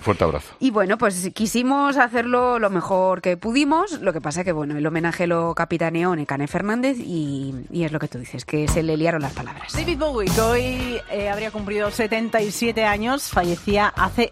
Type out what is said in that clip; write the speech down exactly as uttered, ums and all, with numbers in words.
Fuerte abrazo. Y bueno, pues quisimos hacerlo lo mejor que pudimos. Lo que pasa que, bueno, el homenaje lo capitaneó Nekane Fernández y, y es lo que tú dices, que se le liaron las palabras. David Bowie, que hoy eh, habría cumplido setenta y siete años, fallecía hace